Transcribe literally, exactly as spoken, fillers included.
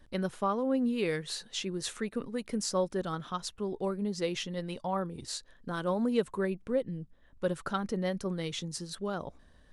In the following years, she was frequently consulted on hospital organization in the armies, not only of Great Britain, but of continental nations as well.